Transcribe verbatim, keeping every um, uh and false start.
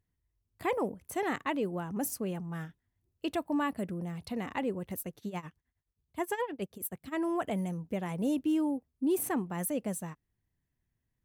Kano tana arewa maso yamma, ita kuma Kaduna tana arewa ta tsakiya. Tazarar da ke tsakanin waɗannan birane biyu nisan ba zai gaza